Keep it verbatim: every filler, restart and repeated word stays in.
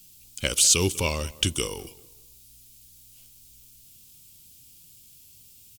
have so far to go.